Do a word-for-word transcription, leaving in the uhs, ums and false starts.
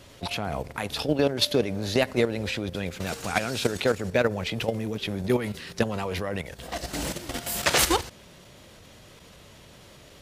child. I totally understood exactly everything she was doing from that point. I understood her character better when she told me what she was doing than when I was writing it.